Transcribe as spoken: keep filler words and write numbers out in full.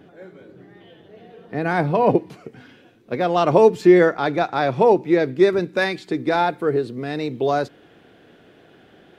And I hope, I got a lot of hopes here. I got, I hope you have given thanks to God for His many blessings.